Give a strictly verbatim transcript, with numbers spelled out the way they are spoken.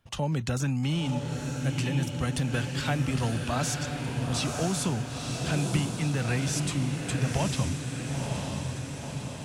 Tom, it doesn't mean that Glenys Breitenberg can't be robust. She also can be in the race to, to the bottom.